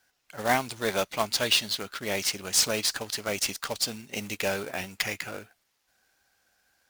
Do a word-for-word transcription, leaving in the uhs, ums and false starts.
Around the river, plantations were created where slaves cultivated cotton, indigo, and cacao.